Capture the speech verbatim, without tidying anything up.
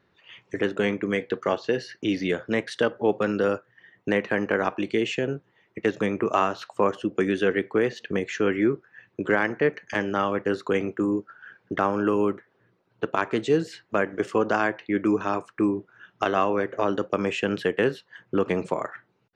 It is going to make the process easier. Next up, open the NetHunter application. It is going to ask for super user request. Make sure you grant it, and now it is going to download the packages, but before that you do have to allow it all the permissions it is looking for.